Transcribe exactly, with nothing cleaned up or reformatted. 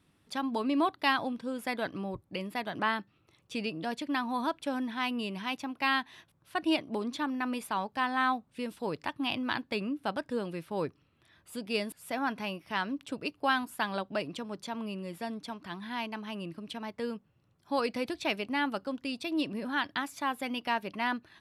một trăm bốn mươi mốt ca ung thư giai đoạn một đến giai đoạn ba, chỉ định đo chức năng hô hấp cho hơn hai nghìn hai trăm ca, phát hiện bốn trăm năm mươi sáu ca lao, viêm phổi tắc nghẽn mãn tính và bất thường về phổi. Dự kiến sẽ hoàn thành khám chụp X-quang sàng lọc bệnh cho một trăm nghìn người dân trong tháng hai năm hai nghìn không trăm hai mươi tư. Hội Thầy thuốc trẻ Việt Nam và công ty trách nhiệm hữu hạn AstraZeneca Việt Nam